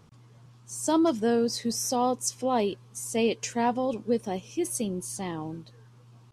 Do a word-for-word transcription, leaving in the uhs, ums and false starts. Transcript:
Some of those who saw its flight say it traveled with a hissing sound.